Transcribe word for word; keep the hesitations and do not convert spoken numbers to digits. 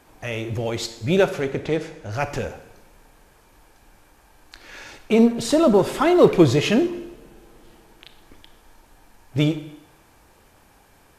a voiced velar fricative, Ratte. In syllable final position, the